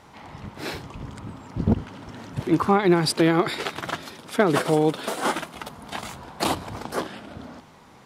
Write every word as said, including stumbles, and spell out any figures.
Been quite a nice day out, fairly cold.